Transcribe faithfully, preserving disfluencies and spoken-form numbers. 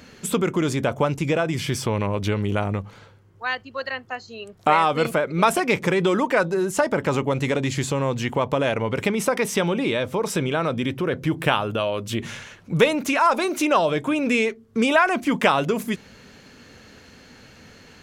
Giusto per curiosità, quanti gradi ci sono oggi a Milano? Guarda, tipo trentacinque. Ah, perfetto. Ma sai che credo, Luca, sai per caso quanti gradi ci sono oggi qua a Palermo? Perché mi sa che siamo lì, eh. Forse Milano addirittura è più calda oggi. venti Ah, ventinove, quindi Milano è più calda, ufficialmente.